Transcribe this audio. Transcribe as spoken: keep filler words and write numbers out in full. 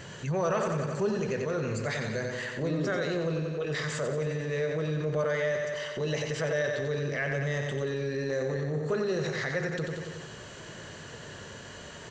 هو رغم كل جدول المزدحم ده والبتاع ايه والحف... وال... والمباريات والاحتفالات والاعلانات وال... وكل الحاجات اللي